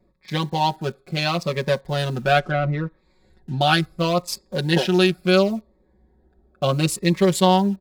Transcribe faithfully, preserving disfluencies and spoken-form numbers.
jump off with Chaos. I'll get that playing on the background here. My thoughts initially, Phil, on this intro song.